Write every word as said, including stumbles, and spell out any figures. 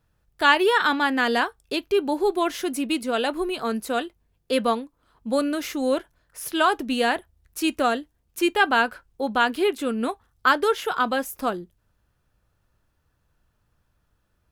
কারিয়া আমা নালা একটি বহুবর্ষজীবী জলাভূমি অঞ্চল এবং বন্য শুয়োর, স্লথ বিয়ার, চিতল, চিতাবাঘ ও বাঘের জন্য আদর্শ আবাসস্থল।